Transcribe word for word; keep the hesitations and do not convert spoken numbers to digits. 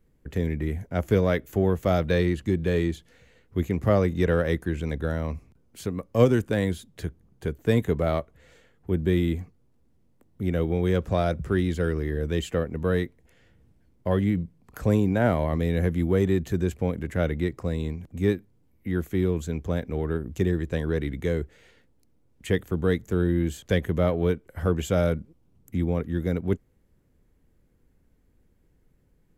opportunity. I feel like four or five days, good days, we can probably get our acres in the ground. Some other things to, to think about would be, you know, when we applied pre's earlier, are they starting to break? Are you clean now? I mean, have you waited to this point to try to get clean, get your fields in planting order, get everything ready to go? Check for breakthroughs. Think about what herbicide you want. You're gonna. What